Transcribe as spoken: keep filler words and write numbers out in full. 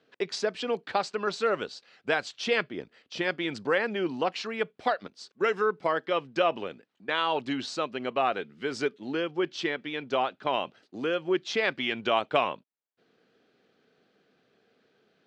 exceptional customer service. That's Champion. Champion's brand new luxury apartments. River Park of Dublin. Now do something about it. Visit live with champion dot com. live with champion dot com.